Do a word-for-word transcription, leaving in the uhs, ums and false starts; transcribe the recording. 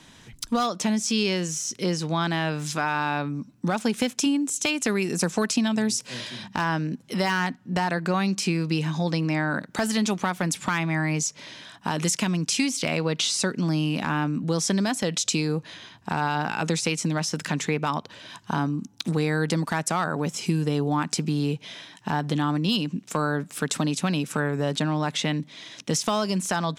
Well, Tennessee is is one of um, roughly fifteen states, or is there fourteen others um, that that are going to be holding their presidential preference primaries uh, this coming Tuesday, which certainly um, will send a message to uh, other states and the rest of the country about um, where Democrats are with who they want to be uh, the nominee for, for twenty twenty for the general election this fall against Donald